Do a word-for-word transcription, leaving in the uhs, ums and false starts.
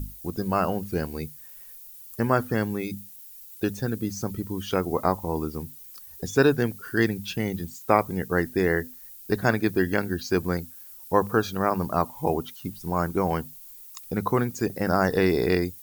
within my own family. In my family, there tend to be some people who struggle with alcoholism. Instead of them creating change and stopping it right there, they kind of give their younger sibling or a person around them alcohol, which keeps the line going. And according to N I A A,